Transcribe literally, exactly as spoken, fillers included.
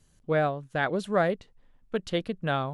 Well, that was right, but take it now.